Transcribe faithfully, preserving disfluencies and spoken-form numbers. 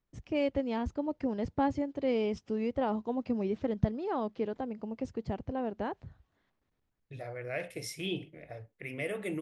Es que tenías como que un espacio entre estudio y trabajo como que muy diferente al mío. Quiero también como que escucharte la verdad. La verdad es que sí. Eh, Primero que